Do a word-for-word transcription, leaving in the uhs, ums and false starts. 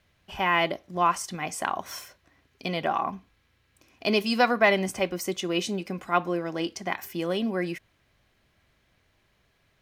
had lost myself in it all. And if you've ever been in this type of situation, you can probably relate to that feeling where you